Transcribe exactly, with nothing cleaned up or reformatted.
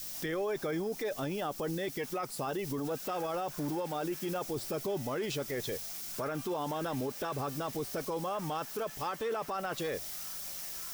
તેઓએ કહ્યું કે અહીં આપણને કેટલાક સારી ગુણવત્તાવાળા પૂર્વ માલિકીના પુસ્તકો મળી શકે છે, પરંતુ આમાંના મોટા ભાગના પુસ્તકોમાં માત્ર ફાટેલા પાના છે.